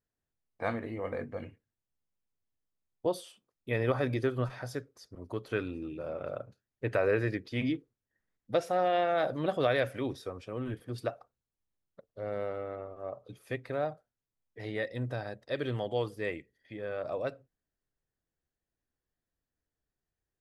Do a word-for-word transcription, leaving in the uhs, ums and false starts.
تعمل ايه ولا ايه الدنيا؟ بص، يعني الواحد جدته نحست من كتر ال- التعديلات اللي بتيجي. بس ه- بناخد عليها فلوس، فمش هنقول الفلوس لا. آه الفكرة هي انت هتقابل الموضوع ازاي في آه، اوقات.